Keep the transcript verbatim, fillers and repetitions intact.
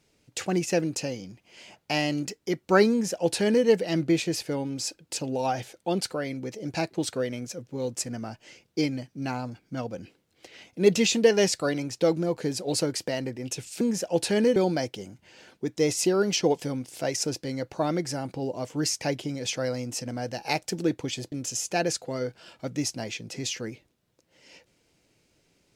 twenty seventeen, and it brings alternative, ambitious films to life on screen with impactful screenings of world cinema in Naarm, Melbourne. In addition to their screenings, Dog Milk has also expanded into alternative filmmaking, with their searing short film Faceless being a prime example of risk-taking Australian cinema that actively pushes into status quo of this nation's history.